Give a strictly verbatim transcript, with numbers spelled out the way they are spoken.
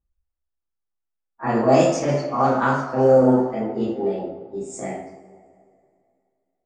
I waited all afternoon and evening, he said.